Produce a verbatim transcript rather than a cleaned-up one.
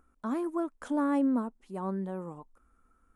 I will climb up yonder rock.